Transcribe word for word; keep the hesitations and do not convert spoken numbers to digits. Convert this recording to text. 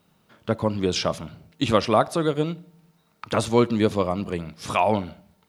Da konnten wir es schaffen. Ich war Schlagzeugerin, das wollten wir voranbringen. Frauen.